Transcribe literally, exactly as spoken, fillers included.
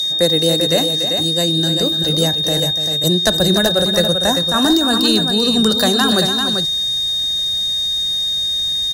Ready ಆಗಿದೆ. ಈಗ ಇನ್ನೊಂದು ರೆಡಿ ಆಗ್ತಾ ಇದೆ. ಎಂತ ಪರಿಮಳ ಬರುತ್ತೆ ಗೊತ್ತಾ? ಸಾಮಾನ್ಯವಾಗಿ ಬೂದು ಕುಂಬಳಕಾಯಿನ